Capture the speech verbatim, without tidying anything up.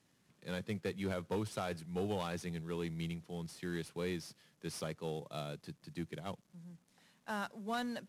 And I think that you have both sides mobilizing in really meaningful and serious ways this cycle uh, to, to duke it out. Mm-hmm. Uh, one